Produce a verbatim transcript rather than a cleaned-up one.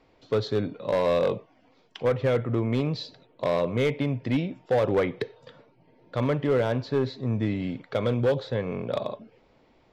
puzzle, uh, what you have to do means uh, mate in three for white. Comment your answers in the comment box and uh,